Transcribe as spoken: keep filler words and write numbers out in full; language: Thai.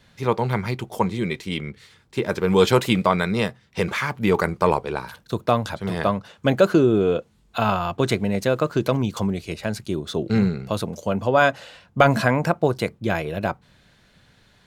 ที่เราต้องทำให้ทุกคนที่อยู่ในทีมที่อาจจะเป็น virtual team ตอนนั้นเนี่ยเห็นภาพเดียวกันตลอดเวลาถูกต้องครับถูกต้องมันก็คืออ่า project manager ก็คือต้องมี communication skill สูงพอสมควรเพราะว่าบางครั้งถ้าโปรเจกต์ใหญ่ระดับ